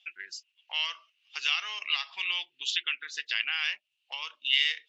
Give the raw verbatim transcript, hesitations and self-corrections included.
countries और हजारों लाखों लोग दूसरी कंट्री से चाइना आए और ये